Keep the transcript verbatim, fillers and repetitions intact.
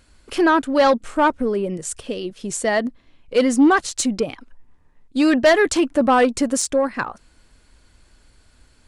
"Cannot wail properly in this cave," he said. "It is much too damp. You had better take the body to the storehouse."